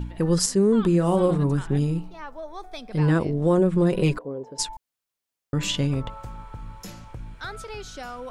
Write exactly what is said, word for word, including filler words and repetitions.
It will soon be all over with me, yeah, we'll, we'll think about and not it. One of my acorns is or shade. On today's show,